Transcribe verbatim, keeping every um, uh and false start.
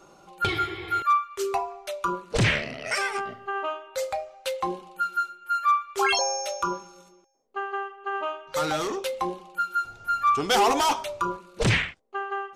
Hello， 准备好了吗？